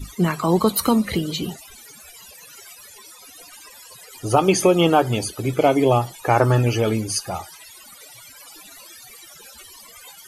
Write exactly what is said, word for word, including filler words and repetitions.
na Golgotskom kríži. Zamyslenie na dnes pripravila Karmen Želinská.